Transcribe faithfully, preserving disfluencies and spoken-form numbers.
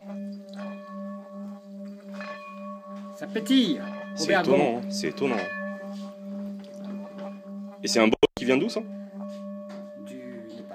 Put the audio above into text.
Ça pétille. C'est étonnant, hein. C'est étonnant. Et c'est un bois qui vient d'où ça?